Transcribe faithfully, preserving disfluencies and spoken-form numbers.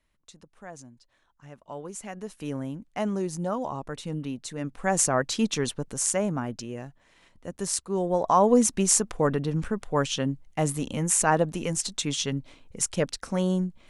to the present, I have always had the feeling, and lose no opportunity to impress our teachers with the same idea, that the school will always be supported in proportion as the inside of the institution is kept clean,